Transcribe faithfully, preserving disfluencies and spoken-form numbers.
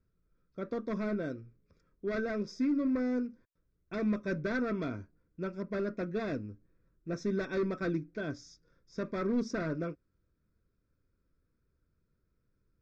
Katotohanan, walang sino man ang makadarama ng kapalatagan na sila ay makaligtas sa parusa ng